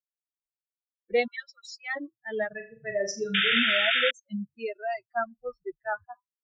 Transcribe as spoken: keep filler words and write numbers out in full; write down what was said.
Premio Social a la Recuperación de Humedales en Tierra de Campos de Caja